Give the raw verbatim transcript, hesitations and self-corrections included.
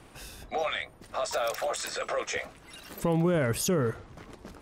Warning. Hostile forces approaching. From where, sir?